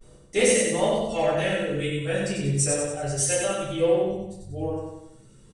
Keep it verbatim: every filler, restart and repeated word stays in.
This involved Parnell reinventing itself as a setup-yo word.